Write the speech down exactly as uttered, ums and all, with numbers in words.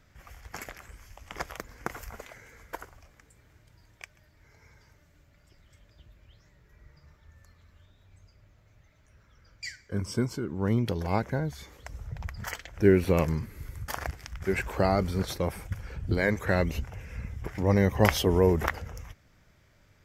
And since it rained a lot, guys, there's um there's crabs and stuff, land crabs running across the road.